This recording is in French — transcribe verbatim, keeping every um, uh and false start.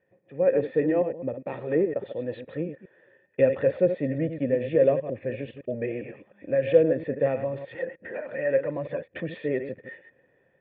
Tu vois, le Seigneur m'a parlé par son esprit, et après ça, c'est lui qui l'agit alors qu'on fait juste obéir. La jeune, elle s'était avancée, elle pleurait, elle a commencé à tousser, et cetera.